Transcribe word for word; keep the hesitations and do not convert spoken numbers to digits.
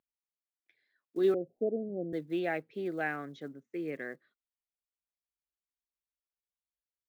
We were sitting in the VIP lounge of the theater.